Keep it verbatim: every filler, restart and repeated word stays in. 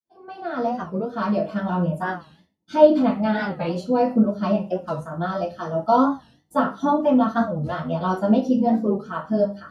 ไม่นานเลยค่ะคุณลูกค้าเดี๋ยวทางเราเนี่ยจะให้พนักงานไปช่วยคุณลูกค้าอย่างเต็มความสามารถเลยค่ะแล้วก็จากห้องเต็มราคาของหนูเนี่ยเราจะไม่คิดเงินคุณลูกค้าเพิ่มค่ะ